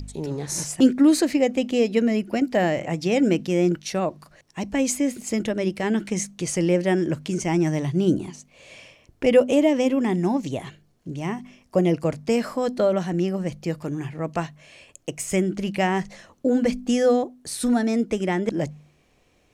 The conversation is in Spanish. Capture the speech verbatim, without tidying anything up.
y niñas. Incluso fíjate que yo me di cuenta, ayer me quedé en shock. Hay países centroamericanos que, que celebran los quince años de las niñas, pero era ver una novia, ¿ya? Con el cortejo, todos los amigos vestidos con unas ropas excéntricas, un vestido sumamente grande. La